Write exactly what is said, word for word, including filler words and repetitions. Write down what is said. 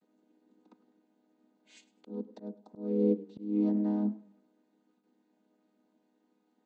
Что такое пена?